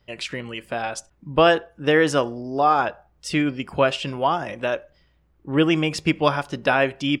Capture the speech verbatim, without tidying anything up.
extremely fast. But there is a lot to the question why that really makes people have to dive deep